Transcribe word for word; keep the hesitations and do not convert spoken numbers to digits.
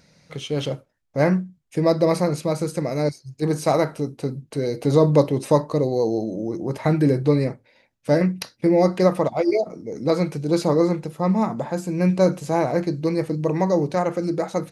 الشاشة. فاهم؟ في مادة مثلا اسمها سيستم اناليسيس، دي بتساعدك ت- ت- ت- تظبط وتفكر و- و- وتهندل الدنيا. فاهم؟ في مواد كده فرعية لازم تدرسها ولازم تفهمها، بحيث ان انت تسهل عليك الدنيا في البرمجة وتعرف ايه اللي بيحصل